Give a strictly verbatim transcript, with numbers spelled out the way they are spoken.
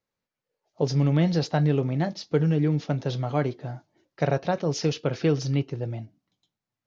Els monuments estan il·luminats per una llum fantasmagòrica que retrata els seus perfils nítidament.